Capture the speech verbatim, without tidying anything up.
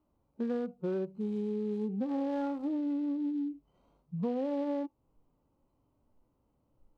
Le petit berger, bon